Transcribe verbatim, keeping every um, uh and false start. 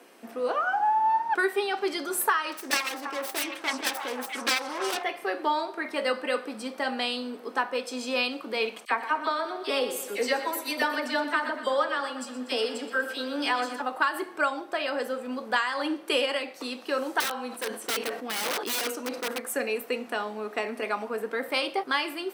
Por fim, eu pedi do site da loja que eu sempre compro as coisas pro Balu. E até que foi bom, porque deu pra eu pedir também o tapete higiênico dele, que tá acabando. E é isso. Eu já consegui dar uma adiantada boa na landing page. Por fim, ela já tava quase pronta e eu resolvi mudar ela inteira aqui, porque eu não tava muito satisfeita com ela. E eu sou muito perfeccionista, então eu quero entregar uma coisa perfeita. Mas, enfim.